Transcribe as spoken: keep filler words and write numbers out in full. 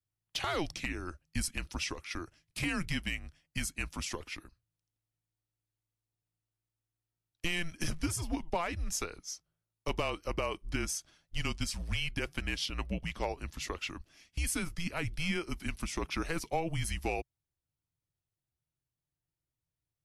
Childcare is infrastructure. Caregiving is infrastructure. And this is what Biden says about, about this, you know, this redefinition of what we call infrastructure. He says the idea of infrastructure has always evolved